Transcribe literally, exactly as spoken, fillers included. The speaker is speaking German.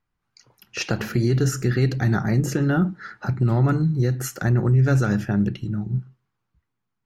Statt für jedes Gerät eine einzelne hat Norman jetzt eine Universal-Fernbedienung.